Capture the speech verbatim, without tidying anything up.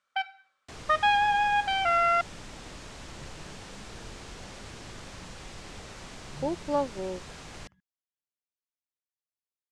Кукла Волк.